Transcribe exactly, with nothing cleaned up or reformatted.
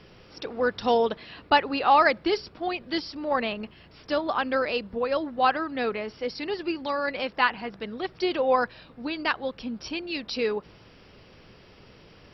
we're told, but we are at this point this morning still under a boil water notice. As soon as we learn if that has been lifted or when that will continue to